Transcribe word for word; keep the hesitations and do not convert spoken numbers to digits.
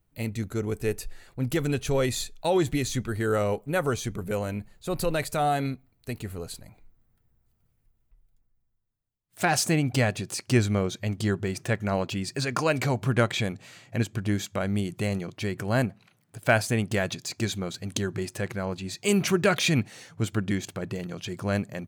and do good with it. When given the choice, always be a superhero, never a supervillain. So until next time, thank you for listening. Fascinating Gadgets, Gizmos, and Gear-Based Technologies is a Glencoe production and is produced by me, Daniel J. Glenn. The Fascinating Gadgets, Gizmos, and Gear-Based Technologies introduction was produced by Daniel J. Glenn and